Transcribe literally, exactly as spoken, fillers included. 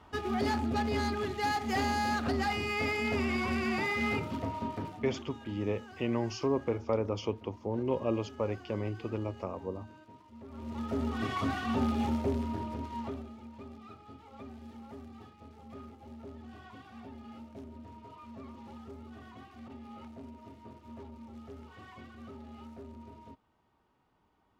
Per stupire e non solo per fare da sottofondo allo sparecchiamento della tavola.